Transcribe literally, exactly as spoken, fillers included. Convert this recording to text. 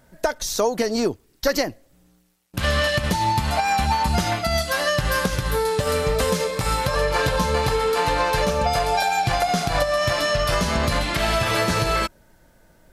特首can you， 再见。